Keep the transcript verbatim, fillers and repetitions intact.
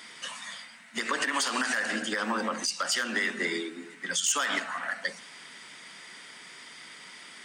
Después tenemos algunas características, digamos, de participación de, de, de los usuarios con respecto